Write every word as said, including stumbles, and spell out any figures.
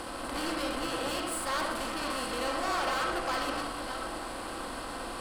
त्रिवेदी एक साथ दिखेगी। निरहुआ और आम्रपाली